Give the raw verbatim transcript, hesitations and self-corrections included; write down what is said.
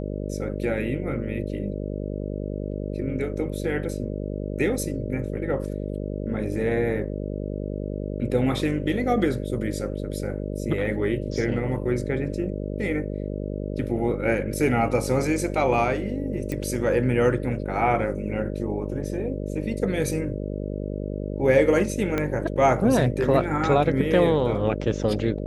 Só que aí, mano, meio que, que não deu tão certo assim. Deu sim, né? Foi legal. Mas é. Então eu achei bem legal mesmo sobre isso, sabe? Sobre essa, esse ego aí, que querendo ou não é Sim. uma coisa que a gente tem, né? Tipo, é, não sei, na natação às vezes você tá lá e, tipo, você vai- é melhor do que um cara, melhor do que o outro, e você, você fica meio assim, com o ego lá em cima, né, cara? Tipo, ah, É, consegui cla- terminar claro que tem primeiro e um- tal. uma questão de